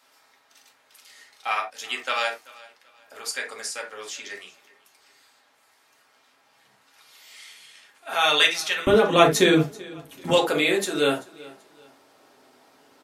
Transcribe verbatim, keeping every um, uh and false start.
a ředitele Evropské komise pro rozšíření. Uh, ladies and gentlemen, I would like to welcome you to the